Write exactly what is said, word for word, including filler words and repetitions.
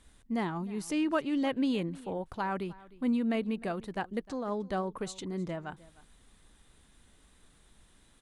Now, you see what you let me in for, Cloudy, when you made me go to that little old dull Christian Endeavor.